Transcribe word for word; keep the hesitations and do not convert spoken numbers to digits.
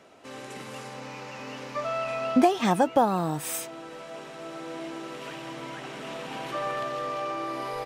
They have a bath.